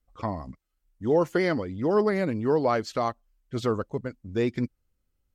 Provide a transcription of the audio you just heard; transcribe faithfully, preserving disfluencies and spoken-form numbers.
com. Your family, your land, and your livestock deserve equipment they can